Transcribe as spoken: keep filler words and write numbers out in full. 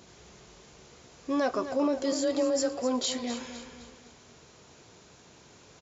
На каком эпизоде мы закончили?